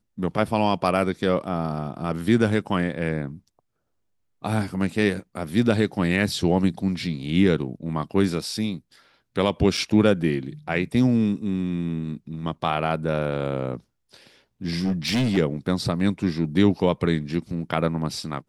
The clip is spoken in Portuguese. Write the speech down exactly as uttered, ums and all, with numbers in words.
Meu pai fala uma parada que é a, a vida reconhece. Ah, como é que é? A vida reconhece o homem com dinheiro, uma coisa assim, pela postura dele. Aí tem um- um- uma parada judia, um pensamento judeu que eu aprendi com um cara numa